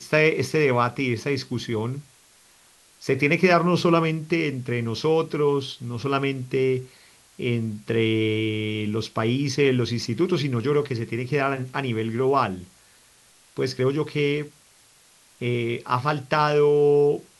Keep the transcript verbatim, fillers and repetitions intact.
este, este debate y esta discusión se tiene que dar no solamente entre nosotros, no solamente entre los países, los institutos, sino yo creo que se tiene que dar a nivel global. Pues creo yo que eh, ha faltado